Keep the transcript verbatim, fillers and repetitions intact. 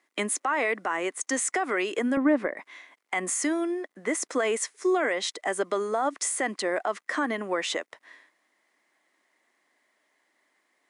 inspired by its discovery in the river, and soon this place flourished as a beloved center of Kannon worship.